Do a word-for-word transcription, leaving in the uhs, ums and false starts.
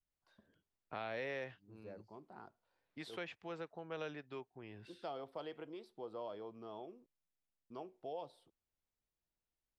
Ah, é? Zero Hum. contato. E Eu, sua esposa, como ela lidou com isso? então, eu falei pra minha esposa, ó, eu não, não posso